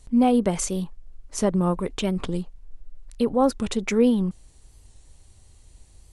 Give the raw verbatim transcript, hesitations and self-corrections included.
"Nay, Bessie," said Margaret gently, "it was but a dream."